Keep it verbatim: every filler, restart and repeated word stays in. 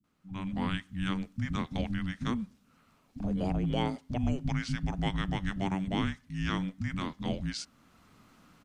dan baik yang tidak kau dirikan, rumah-rumah penuh berisi berbagai-bagai barang baik yang tidak kau isi.